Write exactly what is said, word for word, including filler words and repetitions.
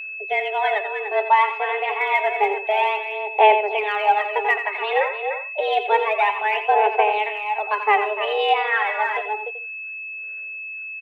¿Entiendes? Como yo también no puedo hacer un viaje de repente eh, pues en avión hasta Cartagena y pues allá puedes conocer o pasar un día, algo así.